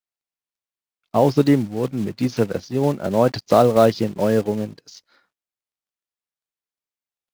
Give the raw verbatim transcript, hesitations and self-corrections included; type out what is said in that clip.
Außerdem wurden mit dieser Version erneut zahlreiche Neuerungen des